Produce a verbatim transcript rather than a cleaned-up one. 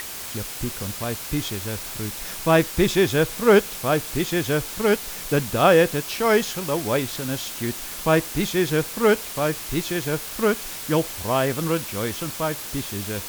You pick on five pieces of fruit, five pieces of fruit, five pieces of fruit, the diet a choice, the wise and astute. Five pieces of fruit, five pieces of fruit, you'll thrive and rejoice on five pieces of